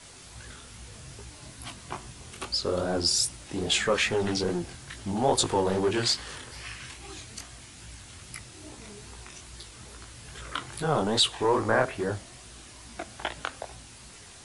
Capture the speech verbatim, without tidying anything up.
So it has the instructions in multiple languages. Oh, nice road map here.